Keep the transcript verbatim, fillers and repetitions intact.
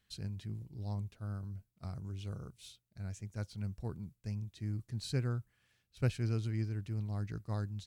into long-term uh, reserves. And I think that's an important thing to consider, especially those of you that are doing larger gardens.